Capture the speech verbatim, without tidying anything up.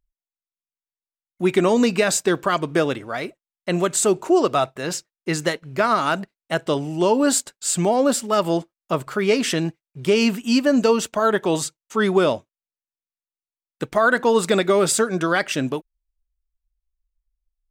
We can only guess their probability, right? And what's so cool about this is that God, at the lowest, smallest level of creation, gave even those particles free will. The particle is going to go a certain direction, but